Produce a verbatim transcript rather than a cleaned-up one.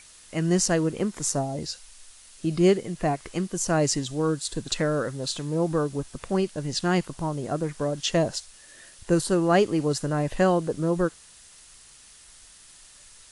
and this I would emphasize." He did, in fact, emphasize his words to the terror of Mister Milburgh with the point of his knife upon the other's broad chest, though so lightly was the knife held that Milburgh